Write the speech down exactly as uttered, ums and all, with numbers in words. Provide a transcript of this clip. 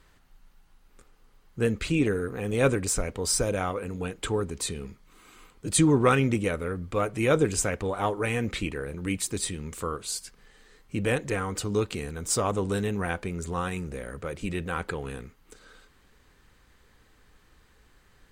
Then Peter and the other disciple set out and went toward the tomb. The two were running together, but the other disciple outran Peter and reached the tomb first. He bent down to look in and saw the linen wrappings lying there, but he did not go in.